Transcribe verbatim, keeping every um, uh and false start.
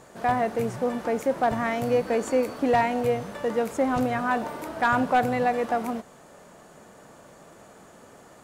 का है तो इसको हम कैसे पढ़ाएंगे, कैसे खिलाएंगे। तो जब से हम यहाँ काम करने लगे तब हम